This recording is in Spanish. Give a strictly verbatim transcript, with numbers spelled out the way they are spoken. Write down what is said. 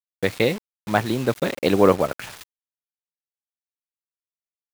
R P G más lindo fue el World of Warcraft.